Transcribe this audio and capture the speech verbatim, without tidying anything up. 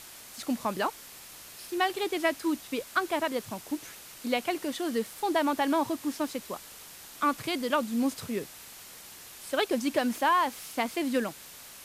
Si je comprends bien, si malgré tes atouts, tu es incapable d'être en couple, il y a quelque chose de fondamentalement repoussant chez toi. Un trait de l'ordre du monstrueux. C'est vrai que dit comme ça, c'est assez violent.